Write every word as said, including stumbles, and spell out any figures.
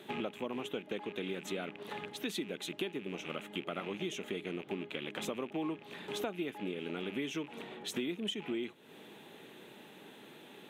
πλατφόρμα στο ερτέκο τελεία τζι άρ. Στη σύνταξη και τη δημοσιογραφική παραγωγή Σοφία Γιαννοπούλου και Ελέκα Σταυροπούλου, στα διεθνή Έλενα Λεβίζου, στη ρύθμιση του ήχου